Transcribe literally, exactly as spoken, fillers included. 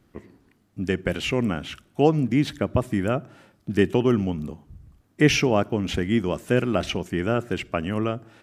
de personas con discapacidad de todo el mundo. Eso ha conseguido hacer la sociedad española